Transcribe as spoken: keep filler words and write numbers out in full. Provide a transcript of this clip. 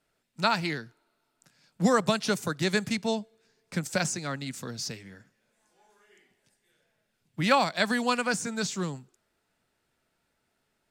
Not here. We're a bunch of forgiven people confessing our need for a Savior. We are, every one of us in this room.